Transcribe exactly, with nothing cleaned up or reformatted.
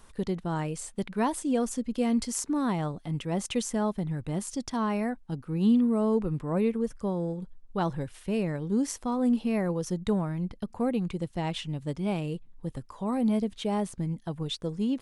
good advice that Graciosa began to smile and dressed herself in her best attire, a green robe embroidered with gold, while her fair, loose-falling hair was adorned, according to the fashion of the day, with a coronet of jasmine of which the leaves